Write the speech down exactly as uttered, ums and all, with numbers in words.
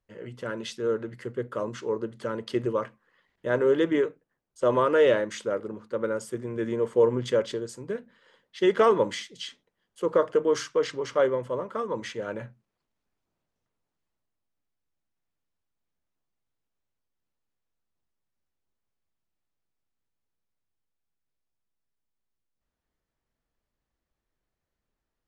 E, bir tane işte orada bir köpek kalmış, orada bir tane kedi var. Yani öyle bir zamana yaymışlardır muhtemelen senin dediğin o formül çerçevesinde. Şey kalmamış hiç. Sokakta boş başıboş hayvan falan kalmamış yani.